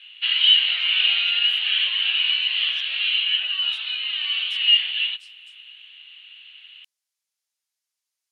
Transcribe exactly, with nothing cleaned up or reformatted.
Manche Gase verursachen einen wesentlich starken Treibhauseffekt als Kohlendioxid.